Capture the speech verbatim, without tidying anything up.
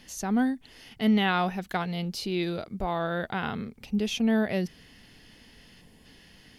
summer, and now have gotten into bar um, conditioner as